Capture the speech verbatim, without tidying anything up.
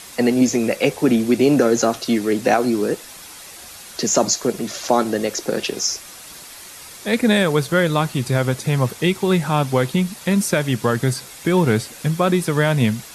and then using the equity within those after you revalue it to subsequently fund the next purchase. Aconeo was very lucky to have a team of equally hardworking and savvy brokers, builders, and buddies around him